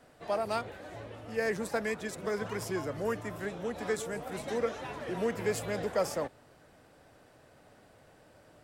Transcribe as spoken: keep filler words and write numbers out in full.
Paraná, e é justamente isso que o Brasil precisa, muito, muito investimento em infraestrutura e muito investimento em educação.